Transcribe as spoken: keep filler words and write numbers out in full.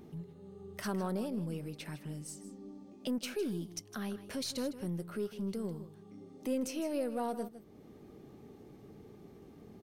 Come on in, weary travellers. Intrigued, I pushed open the creaking door. The interior rather